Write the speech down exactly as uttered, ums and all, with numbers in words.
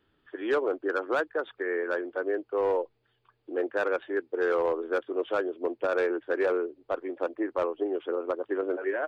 Frión, en Piedras Blancas, que el ayuntamiento me encarga siempre, o desde hace unos años, montar el ferial parque infantil para los niños en las vacaciones de Navidad.